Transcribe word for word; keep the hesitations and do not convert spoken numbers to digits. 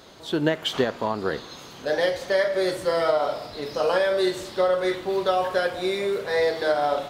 What's the next step, Andre? The next step is uh, if the lamb is going to be pulled off that ewe and uh,